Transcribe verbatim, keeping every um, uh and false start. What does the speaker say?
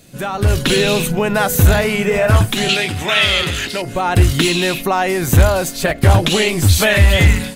Dollar bills when I say that I'm feeling grand. Nobody in there fly as us, check our wingspan.